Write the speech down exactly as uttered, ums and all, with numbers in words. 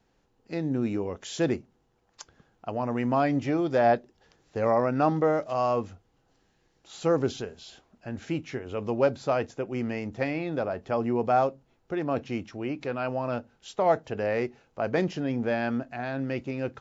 in New York City. I want to remind you that there are a number of services and features of the websites that we maintain that I tell you about pretty much each week, and I want to start today by mentioning them and making a